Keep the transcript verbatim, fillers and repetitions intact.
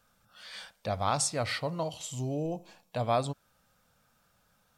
Da war es ja schon noch so, da war so